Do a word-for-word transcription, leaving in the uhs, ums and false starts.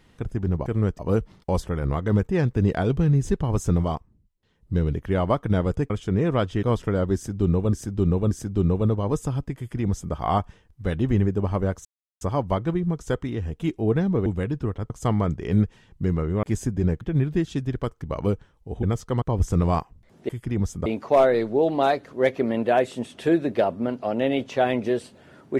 කර තිබෙන බව ඕස්ට්‍රේලියානු අගමැති ඇන්තනි ඇල්බනීසි පවසනවා. මෙවැනි ක්‍රියාවක් නැවත කර්ෂණයේ රාජ්‍යයක ඕස්ට්‍රේලියාවේ සිදු නොවන සිදු නොවන සිදු නොවන බව සහතික කිරීම සඳහා වැඩි විනිවිද භාවයක් සහ වගවීමක් සැපිය හැකි ඕනෑම වැඩිදුරටත් සම්බන්ධයෙන් මෙම විමර්ශන කිසි දිනකට නිර්දේශ ඉදිරිපත් කළ බව ඔහු වෙනස්කම පවසනවා. The inquiry will make recommendations to the government on any changes